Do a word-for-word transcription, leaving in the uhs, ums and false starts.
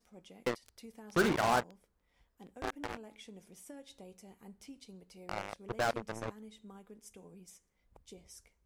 Project twenty twelve, an open collection of research data and teaching materials relating to Spanish migrant stories, J I S C.